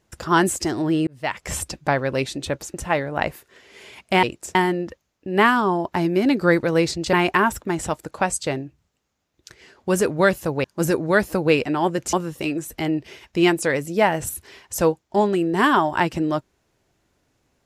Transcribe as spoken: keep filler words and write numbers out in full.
constantly vexed by relationships entire life. And, and now I'm in a great relationship. I ask myself the question, was it worth the wait? Was it worth the wait and all the, t- all the things? And the answer is yes. So only now I can look